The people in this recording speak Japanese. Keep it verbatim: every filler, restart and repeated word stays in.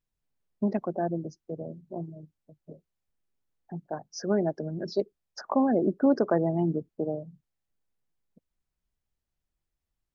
見たことあるんですけど、あのなんか、すごいなと思います。私、そこまで行くとかじゃないんですけど、